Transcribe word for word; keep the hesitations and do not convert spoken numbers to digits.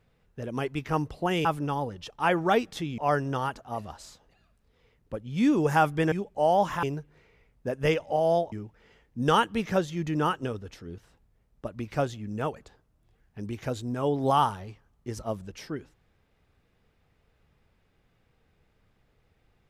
that it might become plain of knowledge. I write to you are not of us, but you have been, you all have that they all you, not because you do not know the truth, but because you know it, and because no lie is of the truth.